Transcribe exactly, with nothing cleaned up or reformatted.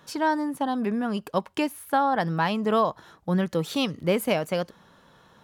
싫어하는 사람 몇 명 없겠어? 라는 마인드로 오늘 또 힘 내세요. 제가 또